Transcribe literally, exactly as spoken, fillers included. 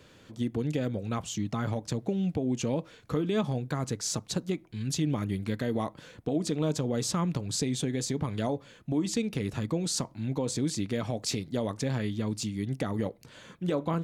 日本嘅蒙納殊大學就公布咗佢呢一項價值十七億五千萬元嘅計劃，保證咧就為三同四歲嘅小朋友每星期提供十五個小時嘅學前又或者係幼稚園教育。有關